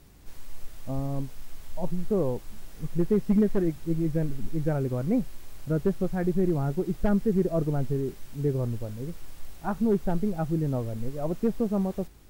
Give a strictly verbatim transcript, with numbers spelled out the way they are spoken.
अफिसको उसले चाहिँ सिग्नेचर एक एकजना एकजनाले गर्ने र त्यस पछाडि फेरि उहाँको स्टाम्प चाहिँ फेरि अर्को मान्छेले गर्नुपर्ने कि आफ्नो स्टाम्पिङ आफूले नगर्ने कि अब त्यस्तोसम्म त